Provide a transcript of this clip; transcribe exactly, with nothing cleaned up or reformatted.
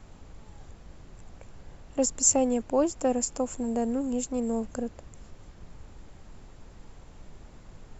расписание поезда ростов на дону нижний новгород